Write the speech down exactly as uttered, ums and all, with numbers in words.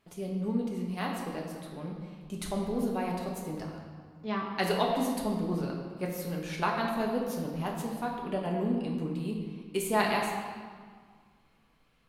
hat ja nur mit diesem Herzfehler zu tun. Die Thrombose war ja trotzdem da. Ja. Also ob diese Thrombose jetzt zu einem Schlaganfall wird, zu einem Herzinfarkt oder einer Lungenembolie, ist ja erst